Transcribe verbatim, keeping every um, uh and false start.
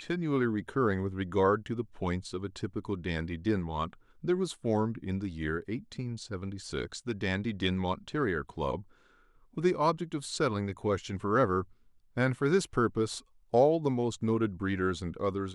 continually recurring with regard to the points of a typical Dandy Dinmont, there was formed in the year eighteen seventy-six the Dandy Dinmont Terrier Club, with the object of settling the question forever, and for this purpose all the most noted breeders and others